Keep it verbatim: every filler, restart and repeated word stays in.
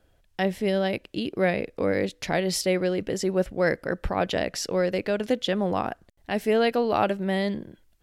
I feel like eat right or try to stay really busy with work or projects, or they go to the gym a lot. I feel like a lot of men